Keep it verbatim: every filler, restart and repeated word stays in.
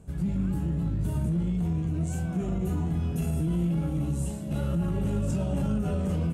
Please, please, please, please,